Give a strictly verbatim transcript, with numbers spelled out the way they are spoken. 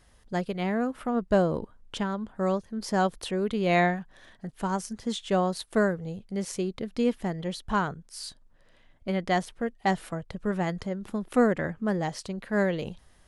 Like an arrow from a bow, Cham hurled himself through the air and fastened his jaws firmly in the seat of the offender's pants, in a desperate effort to prevent him from further molesting Curly.